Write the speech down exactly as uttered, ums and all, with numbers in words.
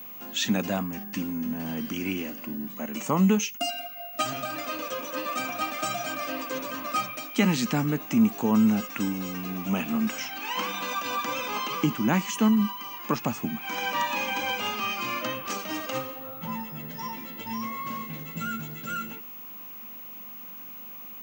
συναντάμε την εμπειρία του παρελθόντος και αναζητάμε την εικόνα του μέλλοντος. Ή τουλάχιστον προσπαθούμε.